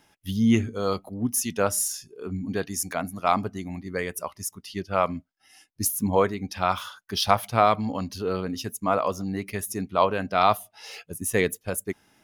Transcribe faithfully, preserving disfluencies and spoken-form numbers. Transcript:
wie äh, gut sie das ähm, unter diesen ganzen Rahmenbedingungen, die wir jetzt auch diskutiert haben, bis zum heutigen Tag geschafft haben. Und äh, wenn ich jetzt mal aus dem Nähkästchen plaudern darf, das ist ja jetzt Perspektive